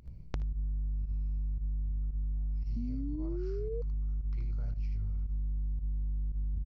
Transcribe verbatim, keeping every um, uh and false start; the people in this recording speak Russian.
Егоршик Пикачу.